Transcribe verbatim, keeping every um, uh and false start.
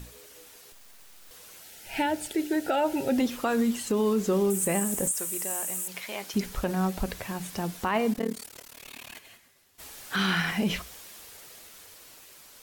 Herzlich willkommen und ich freue mich so, so sehr, dass du wieder im Kreativpreneur-Podcast dabei bist. Ich